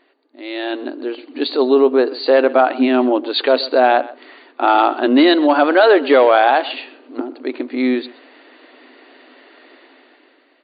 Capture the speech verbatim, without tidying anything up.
And there's just a little bit said about him. We'll discuss that. Uh, and then we'll have another Joash, not to be confused